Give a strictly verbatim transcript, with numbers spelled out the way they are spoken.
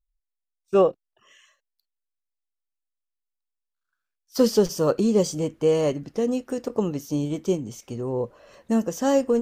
そう。そうそうそう、いい出汁出て、で豚肉とかも別に入れてんですけど、なんか最後